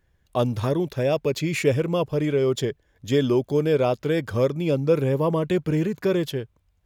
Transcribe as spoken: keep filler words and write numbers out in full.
અંધારું થયા પછી શહેરમાં ફરી રહ્યો છે, જે લોકોને રાત્રે ઘરની અંદર રહેવા માટે પ્રેરિત કરે છે.